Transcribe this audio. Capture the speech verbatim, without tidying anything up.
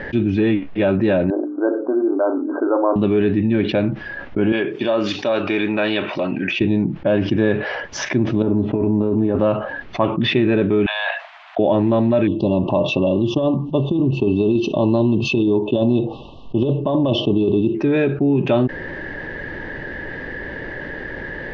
düzeye geldi yani. Rap'te bildim ben lise zamanında böyle dinliyorken böyle birazcık daha derinden yapılan, ülkenin belki de sıkıntılarını, sorunlarını ya da farklı şeylere böyle o anlamlar yüklenen parçalardı. Şu an bakıyorum sözlere, hiç anlamlı bir şey yok. Yani rap bambaşka bir yere gitti ve bu can